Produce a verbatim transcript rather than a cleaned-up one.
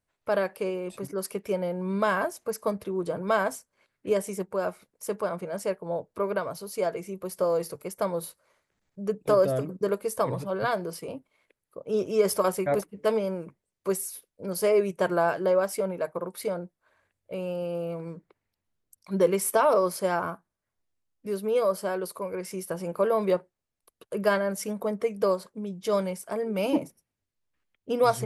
para que pues Sí. los que tienen más pues contribuyan más y así se pueda, se puedan financiar como programas sociales y pues todo esto que estamos, de todo esto Total. de lo que estamos Eso, hablando, ¿sí? Co- Y, y esto hace pues que también pues, no sé, evitar la, la evasión y la corrupción em, del Estado, o sea, Dios mío, o sea, los congresistas en Colombia ganan cincuenta y dos millones al mes y no eso hacen